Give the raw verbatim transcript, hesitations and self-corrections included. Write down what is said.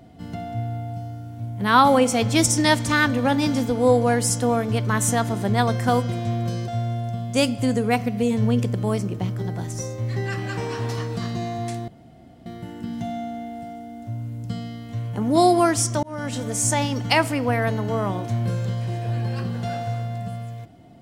And I always had just enough time to run into the Woolworths store and get myself a vanilla Coke, dig through the record bin, wink at the boys, and get back on the bus. And Woolworths stores are the same everywhere in the world.